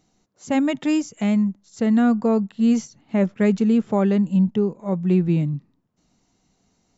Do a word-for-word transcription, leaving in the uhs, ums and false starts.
Cemeteries and synagogues have gradually fallen into oblivion.